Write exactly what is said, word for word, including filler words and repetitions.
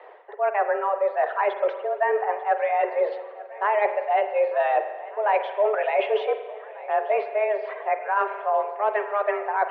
Wherever node is a high school student and every edge is directed edge is a like school relationship. Uh, this is a graph of protein-protein interaction.